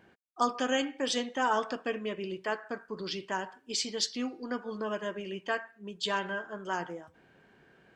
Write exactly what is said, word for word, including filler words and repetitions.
El terreny presenta alta permeabilitat per porositat i s'hi descriu una vulnerabilitat mitjana en l'àrea.